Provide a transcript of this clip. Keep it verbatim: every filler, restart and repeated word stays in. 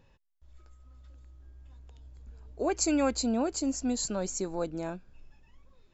очень очень очень смешной сегодня